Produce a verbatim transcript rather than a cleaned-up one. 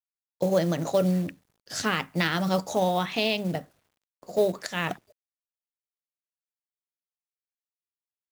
โอ้โฮ เหมือนคนขาดน้ำอะค่ะ คอแห้งแบบโคกคาก